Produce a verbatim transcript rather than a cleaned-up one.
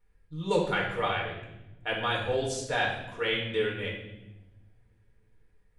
"Look," I cried, and my whole staff craned their neck.